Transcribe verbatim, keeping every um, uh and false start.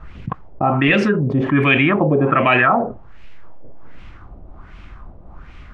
a mesa de escrivaninha para poder trabalhar.